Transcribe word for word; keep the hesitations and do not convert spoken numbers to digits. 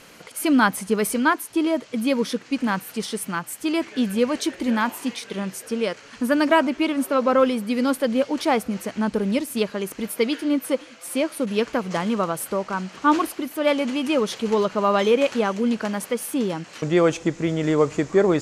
семнадцати-восемнадцати лет, девушек пятнадцати-шестнадцати лет и девочек тринадцати-четырнадцати лет. За награды первенства боролись девяносто две участницы. На турнир съехались представительницы всех субъектов Дальнего Востока. Амурск представляли две девушки – Волохова Валерия и Огульник Анастасия. Девочки приняли вообще первый